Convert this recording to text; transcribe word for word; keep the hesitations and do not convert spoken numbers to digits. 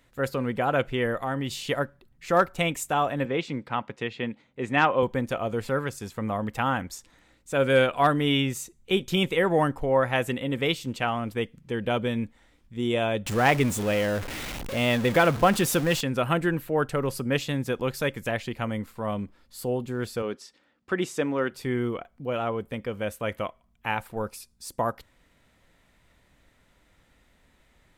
First one we got up here, Army's Shark, Shark Tank style innovation competition is now open to other services from the Army Times. So the Army's eighteenth Airborne Corps has an innovation challenge they, they're dubbing the uh, Dragon's Lair. And they've got a bunch of submissions, one hundred four total submissions. It looks like it's actually coming from soldiers, so it's pretty similar to what I would think of as like the AFWERX Spark.